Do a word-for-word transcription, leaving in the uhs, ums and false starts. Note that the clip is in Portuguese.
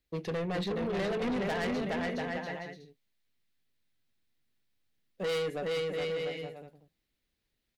Muito não imagina mulher da minha idade, idade, idade. Exato, exato, exato.